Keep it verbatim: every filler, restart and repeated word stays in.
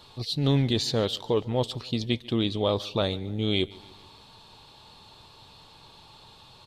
Charles Nungesser scored most of his victories while flying in Europe.